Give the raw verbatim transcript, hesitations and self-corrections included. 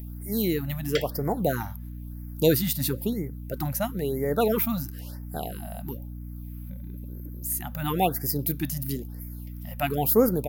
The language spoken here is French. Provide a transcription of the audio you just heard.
Et au niveau des appartements, bah, là aussi j'étais surpris, pas tant que ça, mais il n'y avait pas grand chose. Euh, bon, c'est un peu normal parce que c'est une toute petite ville. Il n'y avait pas grand chose, mais